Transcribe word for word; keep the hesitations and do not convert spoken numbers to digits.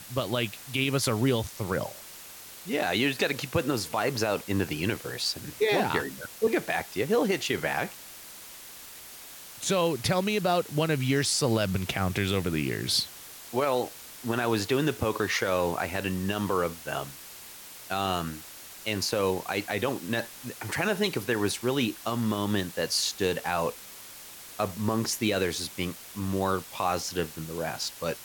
but like gave us a real thrill. Yeah, you just got to keep putting those vibes out into the universe. And yeah. We'll, we'll get back to you. He'll hit you back. So tell me about one of your celeb encounters over the years. Well, when I was doing the poker show, I had a number of them. Um, and so I, I don't know. I'm trying to think if there was really a moment that stood out amongst the others as being more positive than the rest. But